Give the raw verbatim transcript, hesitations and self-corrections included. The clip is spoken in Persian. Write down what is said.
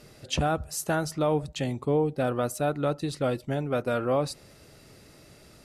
چپ استانیسلاو ژنکو، در وسط لاتیس لایتمن و در راست